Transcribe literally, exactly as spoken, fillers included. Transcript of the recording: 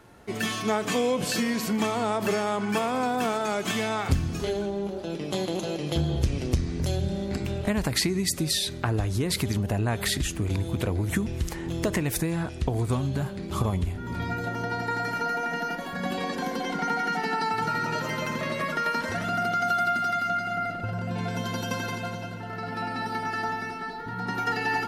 Να κόψεις μαύρα μάτια. Ένα ταξίδι στις αλλαγές και τις μεταλλάξεις του ελληνικού τραγουδιού τα τελευταία ογδόντα χρόνια.